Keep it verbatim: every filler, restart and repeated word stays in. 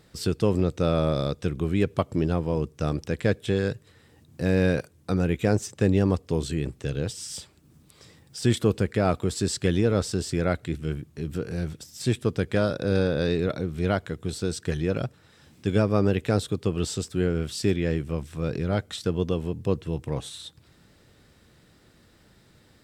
Световната търговия пак минава оттам. Така че е, американците нямат този интерес. Също така, ако се ескалира с Ирак, също така в Ирак, ако се ескалира, тогава американското присъствие в Сирия и в Ирак ще бъде под въпрос.